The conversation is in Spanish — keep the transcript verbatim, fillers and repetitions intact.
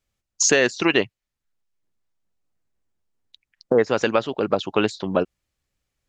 Se destruye. Eso hace el bazuco, el bazuco les tumba.